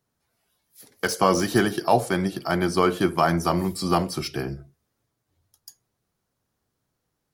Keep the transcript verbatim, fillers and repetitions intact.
Es war sicherlich aufwendig, eine solche Weinsammlung zusammenzustellen.